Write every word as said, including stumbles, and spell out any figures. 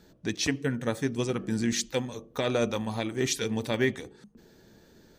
د چیمپئن ټرافي دوه زره پنځه ویشتم کال د مهالوېش مطابق